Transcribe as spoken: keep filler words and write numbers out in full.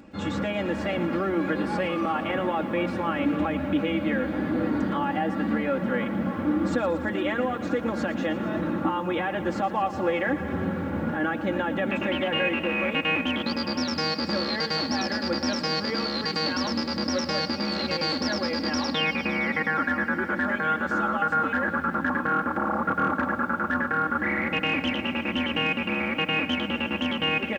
To stay in the same groove or the same uh, analog baseline type behavior uh, as the three oh three. So for the analog signal section, um, we added the sub-oscillator, and I can uh, demonstrate that very quickly. So here's a pattern with just the three oh three sound. We're using a square wave now. We can bring in the sub-oscillator. We can